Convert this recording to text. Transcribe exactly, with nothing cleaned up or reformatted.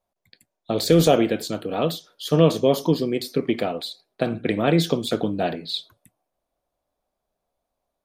Els seus hàbitats naturals són els boscos humits tropicals, tant primaris com secundaris.